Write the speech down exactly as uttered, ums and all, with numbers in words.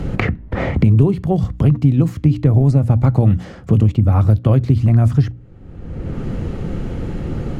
Den Durchbruch bringt die luftdichte rosa Verpackung, wodurch die Ware deutlich länger frisch